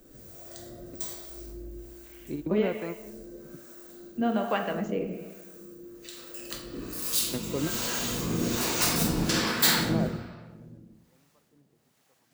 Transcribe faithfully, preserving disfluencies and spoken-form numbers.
Y voy a... No, no, cuéntame, sigue. ¿Me